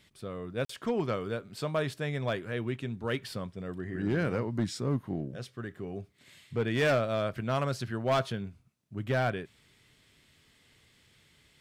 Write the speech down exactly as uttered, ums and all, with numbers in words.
So that's cool, though. That somebody's thinking like, hey, we can break something over here. Yeah, that would be so cool. That's pretty cool. But uh, yeah, uh, if Anonymous, if you're watching, we got it.